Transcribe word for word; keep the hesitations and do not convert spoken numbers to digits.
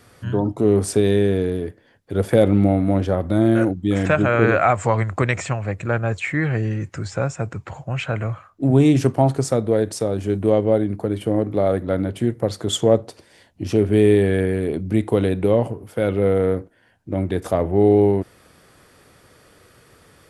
Hmm. Donc, euh, c'est refaire mon, mon jardin ou bien Faire euh, décorer. avoir une connexion avec la nature et tout ça, ça te branche alors. Oui, je pense que ça doit être ça. Je dois avoir une connexion de la- avec la nature parce que soit je vais euh, bricoler dehors, faire euh, donc des travaux